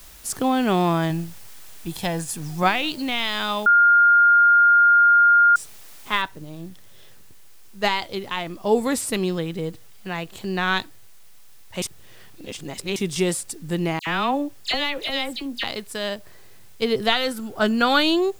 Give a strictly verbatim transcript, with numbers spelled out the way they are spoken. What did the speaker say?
What's going on? Because right now happening that it, I am overstimulated and I cannot pay attention to just the now, and I and I think that it's a it that is annoying